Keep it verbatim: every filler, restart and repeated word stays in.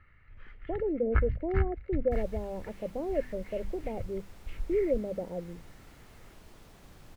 Waɗanda ya fi kowa cin jarabawa aka ba wa kyautar kuɗaɗe shi ne Naba Ali.